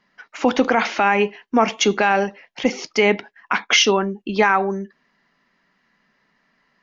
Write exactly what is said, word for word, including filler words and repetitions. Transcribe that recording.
Ffotograffau, Mhortiwgal, rhithdyb, acsiwn, iawn.